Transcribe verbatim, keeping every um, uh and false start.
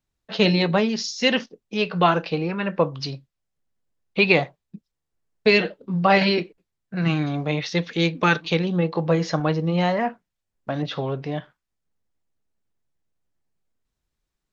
खेलिए भाई, सिर्फ एक बार खेली है मैंने पबजी। ठीक है। फिर भाई, नहीं नहीं भाई, सिर्फ एक बार खेली, मेरे को भाई समझ नहीं आया, मैंने छोड़ दिया।